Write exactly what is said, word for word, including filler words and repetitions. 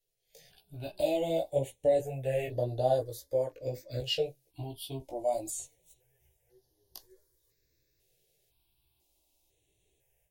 The area of present-day Bandai was part of ancient Mutsu province.